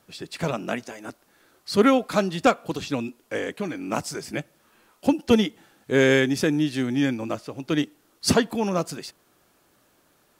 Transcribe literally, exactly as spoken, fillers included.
そして力になりたいな、それを感じた今年の、えー、去年の夏ですね。本当に、えー、にせんにじゅうにねんの夏は本当に最高の夏でした。